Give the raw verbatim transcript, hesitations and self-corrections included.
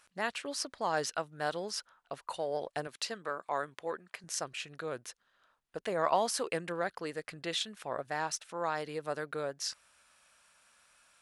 Natural supplies of metals, of coal, and of timber are important consumption goods, but they are also indirectly the condition for a vast variety of other goods.